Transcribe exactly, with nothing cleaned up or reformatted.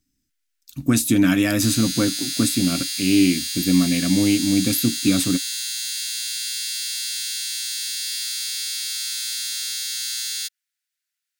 cuestionar, y a veces uno puede cuestionar eh, pues de manera muy, muy destructiva sobre